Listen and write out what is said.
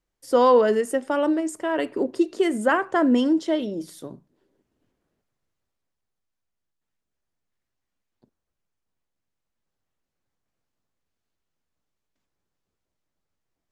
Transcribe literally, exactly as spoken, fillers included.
pessoas, aí você fala, mas cara, o que que exatamente é isso?